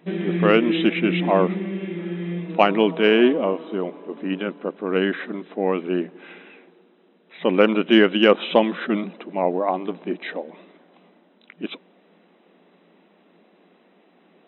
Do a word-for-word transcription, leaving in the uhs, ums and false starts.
Dear friends, this is our final day of the novena preparation for the Solemnity of the Assumption. Tomorrow we're on the Vigil. It's